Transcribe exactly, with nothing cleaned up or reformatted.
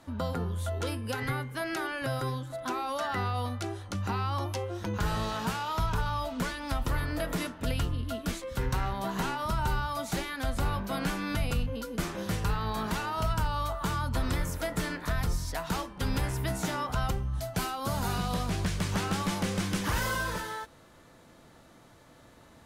booze. We got nothing to lose. How, how, how, how, how, how? Bring a friend if you please. How, how, how? Santa's open to me. How, how, how? All the misfits and us. I hope the misfits show up. How, how, how, how?